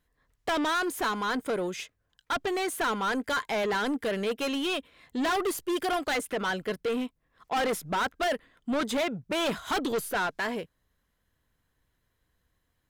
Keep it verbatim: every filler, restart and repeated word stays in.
تمام سامان فروش اپنے سامان کا اعلان کرنے کے لیے لاؤڈ اسپیکروں کا استعمال کرتے ہیں اور اس بات پر مجھے بے حد غصہ آتا ہے۔